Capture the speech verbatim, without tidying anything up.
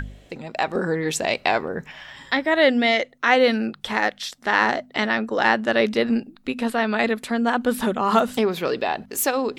thing I've ever heard her say, ever. I gotta admit, I didn't catch that, and I'm glad that I didn't, because I might have turned the episode off. It was really bad. So